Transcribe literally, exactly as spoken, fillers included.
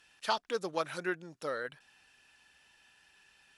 Chapter the one hundred third.